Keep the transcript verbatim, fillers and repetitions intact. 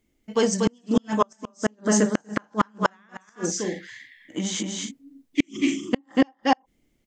depois vem um negócio que você tatuar no braço.